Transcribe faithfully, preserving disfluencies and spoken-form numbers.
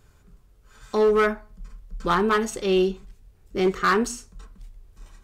over one minus a, then times